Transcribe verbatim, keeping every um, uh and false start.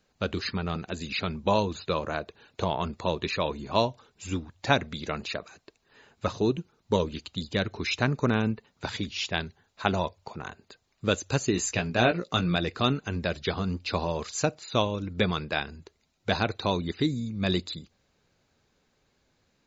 و دشمنان از ایشان باز دارد تا آن پادشاهی ها زودتر بیران شود و خود با یکدیگر کشتن کنند و خیشتن هلاک کنند. و از پس اسکندر آن ملکان اندر جهان چهارصد سال بماندند، به هر طایفه‌ای ملکی.